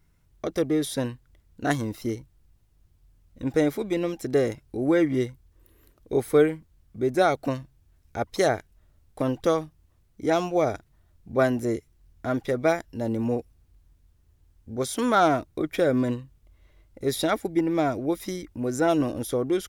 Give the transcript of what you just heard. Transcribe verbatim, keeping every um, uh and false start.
ɔtɔ do esuon n'ahemfie. Mpanyinfo binom te dɛ Owu Awie, Ofor, Bediako, Apia, Kontɔ, Yamboa, Bɔndze, Ampiaba na Nemo. Bosom a otwaa mu no, esuafo binom a wofi Mozano Nsɔwdo